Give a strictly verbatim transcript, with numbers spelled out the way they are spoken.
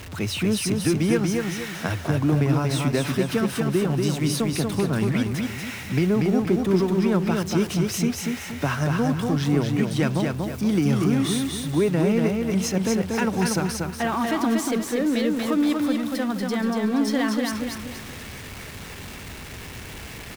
Précieux, c'est De Beers, un conglomérat sud-africain fondé en dix-huit cent quatre-vingt-huit, mais le groupe est aujourd'hui en partie éclipsé par un autre géant du diamant. Il est russe, Gwenaël, il s'appelle Alrosa. Alors en fait, on le sait peu, mais le premier producteur de diamants au monde, c'est la Russie.